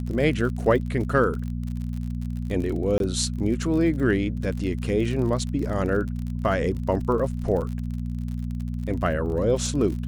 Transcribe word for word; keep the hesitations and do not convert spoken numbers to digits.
The Major quite concurred, and it was mutually agreed that the occasion must be honored by a bumper of port and by a royal salute,